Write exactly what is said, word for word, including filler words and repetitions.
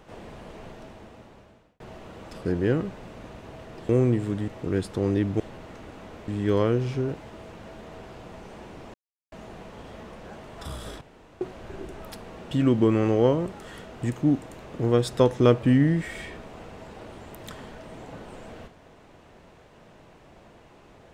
Très bien. Au niveau du... Pour l'instant, on est bon. Virage. Pile au bon endroit. Du coup, on va start l'A P U.